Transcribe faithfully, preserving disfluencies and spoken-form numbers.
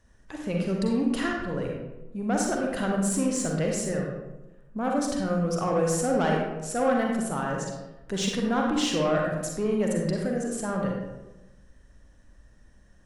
I think he'll do you capitally. You must let me come and see some day soon. Marva's tone was always so light, so unemphasized, that she could not be sure of its being as indifferent as it sounded.